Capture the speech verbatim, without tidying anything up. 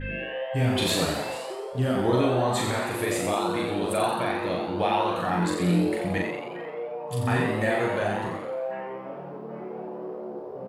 Yeah. Just like yeah. we're the ones who have to face violent people without backup while the crime is being committed. Mm-hmm. I've never been